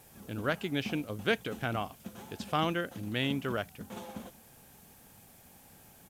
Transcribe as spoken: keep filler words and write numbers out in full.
in recognition of Victor Panoff, its founder and main director.